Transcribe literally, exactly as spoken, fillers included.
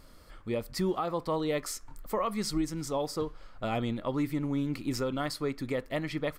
We have two Yveltal E X for obvious reasons also. Uh, I mean, Oblivion Wing is a nice way to get energy back